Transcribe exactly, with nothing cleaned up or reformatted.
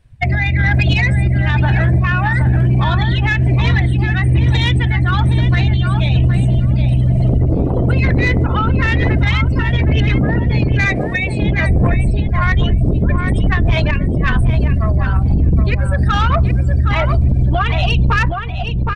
Decorator over here, so you can have our own power. All that you have to do is give us the kids and adults to play these games. We are good for all kinds of events, whether it be your birthday, graduation, or fourteenth party, or just come hang out at the house for a while. Give us a call. Give us a call. One eight five one eight five.